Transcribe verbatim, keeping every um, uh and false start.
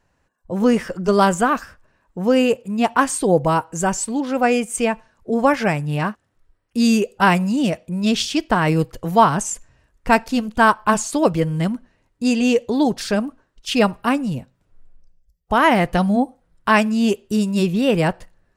В их глазах вы не особо заслуживаете уважения, и они не считают вас каким-то особенным или лучшим, чем они. Поэтому они и не верят